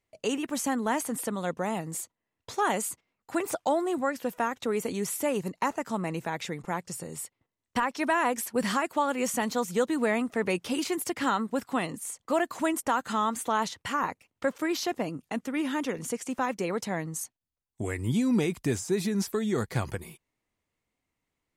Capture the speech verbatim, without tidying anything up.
eighty percent less than similar brands. Plus, Quince only works with factories that use safe and ethical manufacturing practices. Pack your bags with high-quality essentials you'll be wearing for vacations to come with Quince. Go to quince.com slash pack for free shipping and three sixty-five day returns. When you make decisions for your company,